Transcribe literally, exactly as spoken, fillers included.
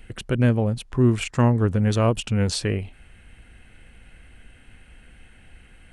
Rick's benevolence proved stronger than his obstinacy.